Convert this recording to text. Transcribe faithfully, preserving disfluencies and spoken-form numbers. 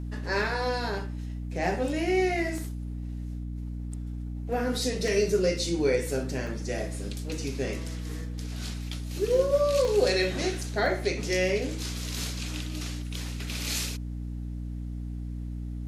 Ah, Cavaliers. Well, I'm sure James will let you wear it sometimes, Jackson. What do you think? Ooh, and it fits perfect, James.